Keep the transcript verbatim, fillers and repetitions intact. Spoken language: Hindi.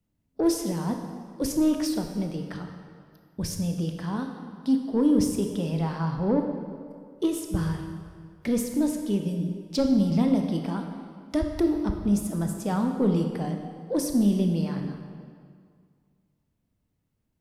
उस रात उसने एक स्वप्न देखा। उसने देखा कि कोई उससे कह रहा हो, इस बार क्रिसमस के दिन जब मेला लगेगा तब तुम अपनी समस्याओं को लेकर उस मेले में आना।